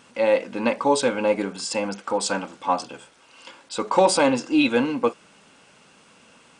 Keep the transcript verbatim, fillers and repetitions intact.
uh, the net cosine of a negative is the same as the cosine of a positive. So cosine is even, but